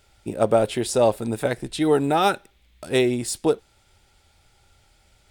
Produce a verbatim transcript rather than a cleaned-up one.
about yourself and the fact that you are not a split